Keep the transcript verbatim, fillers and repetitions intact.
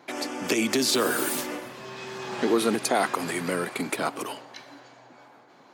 they deserve. It was an attack on the American capital.